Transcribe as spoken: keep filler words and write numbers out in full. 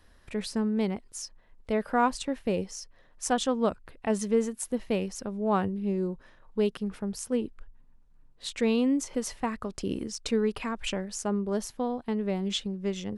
After some minutes, there crossed her face such a look as visits the face of one who, waking from sleep, strains his faculties to recapture some blissful and vanishing vision.